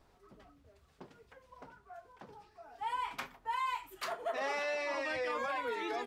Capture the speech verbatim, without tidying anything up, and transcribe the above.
Hey! Oh my God,